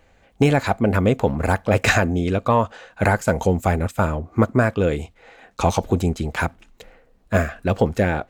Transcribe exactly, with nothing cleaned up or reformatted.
นี่แหละครับมันทำให้ผมรักรายการนี้แล้วก็รักสังคม File Not Found มากๆเลยขอขอบคุณจริงๆครับอ่ะแล้วผมจะ